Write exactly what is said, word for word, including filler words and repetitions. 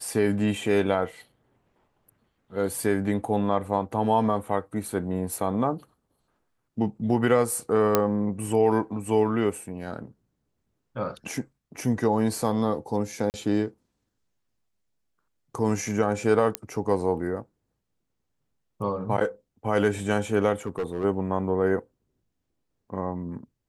sevdiği şeyler, e, sevdiğin konular falan tamamen farklıysa bir insandan bu, bu biraz e, zor zorluyorsun yani. Evet. Çü- Çünkü o insanla konuşacağın şeyi, konuşacağın şeyler çok azalıyor. Doğru. Pay- Paylaşacağın şeyler çok azalıyor. Bundan dolayı